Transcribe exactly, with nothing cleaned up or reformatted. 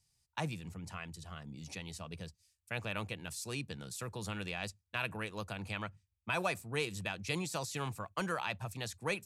I've even from time to time used Genucel because, frankly, I don't get enough sleep and those circles under the eyes, not a great look on camera. My wife raves about Genucel serum for under-eye puffiness. Great